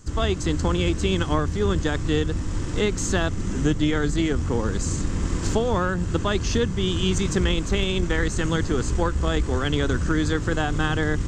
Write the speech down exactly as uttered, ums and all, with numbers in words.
Spikes in twenty eighteen are fuel injected, except the D R Z, of course. Four, the bike should be easy to maintain, very similar to a sport bike or any other cruiser for that matter.